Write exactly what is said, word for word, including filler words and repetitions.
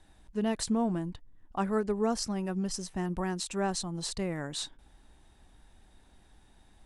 The next moment, I heard the rustling of Missus Van Brandt's dress on the stairs.